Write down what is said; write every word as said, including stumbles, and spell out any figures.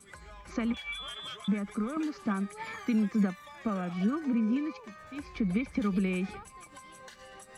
Солид. Откроем мустанг. Ты мне туда положил в резиночку тысячу двести рублей.